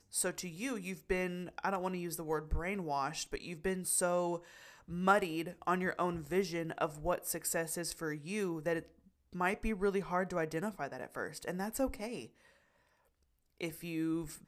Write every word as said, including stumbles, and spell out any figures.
So to you, you've been, I don't want to use the word brainwashed, but you've been so muddied on your own vision of what success is for you that it might be really hard to identify that at first. And that's okay. If you've